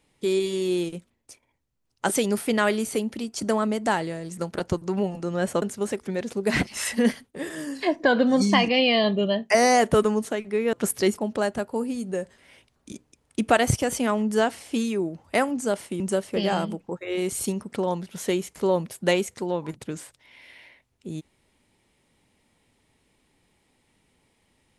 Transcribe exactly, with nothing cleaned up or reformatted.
E, assim, no final eles sempre te dão a medalha, eles dão pra todo mundo, não é só se você com primeiros lugares. Todo mundo sai E ganhando, né? é, todo mundo sai ganhando, os três completa a corrida. E, e parece que, assim, é um desafio. É um desafio, um desafio, olha, ah, vou Sim. correr cinco quilômetros, seis quilômetros, dez quilômetros.